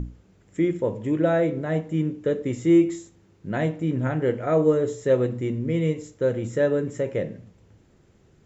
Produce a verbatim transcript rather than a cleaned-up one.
fifth of July nineteen thirty six, nineteen hundred hours seventeen minutes thirty seven second